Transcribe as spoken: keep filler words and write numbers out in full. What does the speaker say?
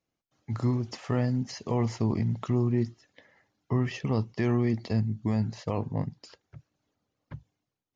Good friends also included Ursula Tyrwhitt and Gwen Salmond.